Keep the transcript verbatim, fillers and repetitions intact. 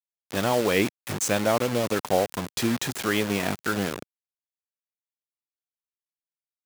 Then I'll wait and send out another call from two to three in the afternoon.